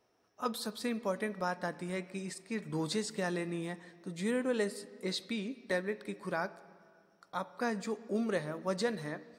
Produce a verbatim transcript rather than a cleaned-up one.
अब सबसे इम्पॉर्टेंट बात आती है कि इसकी डोजेस क्या लेनी है। तो जीरोडोल एस पी टैबलेट की खुराक आपका जो उम्र है, वजन है,